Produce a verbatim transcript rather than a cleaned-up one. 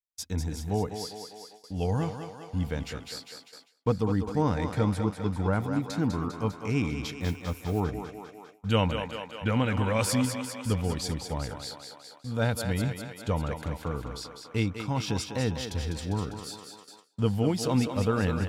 in his voice. "Laura?" he ventures. But the reply comes with the gravelly timbre of age and authority. "Dominic, Dominic Rossi?" the voice inquires. "That's me," Dominic confirms, a cautious edge to his words. The voice on the other end